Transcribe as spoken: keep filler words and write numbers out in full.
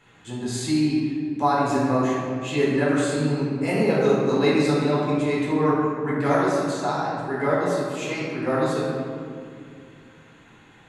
And to see bodies in motion. She had never seen any of the, the ladies on the L P G A Tour, regardless of size, regardless of shape, regardless of